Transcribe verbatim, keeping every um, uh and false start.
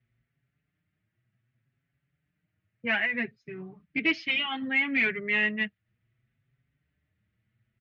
Ya, evet ya. Bir de şeyi anlayamıyorum yani